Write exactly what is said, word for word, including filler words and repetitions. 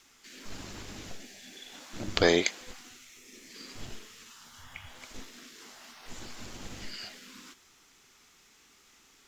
Baik.